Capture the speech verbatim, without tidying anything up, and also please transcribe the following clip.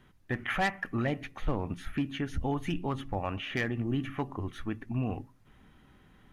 The track "Lead Clones" features Ozzy Osbourne sharing lead vocals with Moore.